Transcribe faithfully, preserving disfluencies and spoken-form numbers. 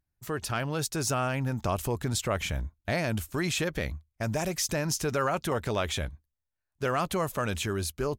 For timeless design and thoughtful construction, and free shipping, and that extends to their outdoor collection. Their outdoor furniture is built